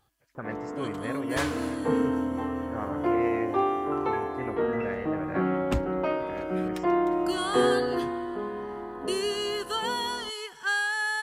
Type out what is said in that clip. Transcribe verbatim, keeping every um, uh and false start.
Exactamente, es tu dinero ya. No, qué, qué, qué locura, eh, la verdad. Ah, pues,